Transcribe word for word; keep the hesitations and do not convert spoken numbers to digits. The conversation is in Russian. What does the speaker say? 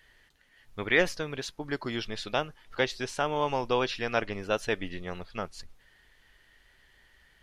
Мы приветствуем Республику Южный Судан в качестве самого молодого члена Организации Объединенных Наций.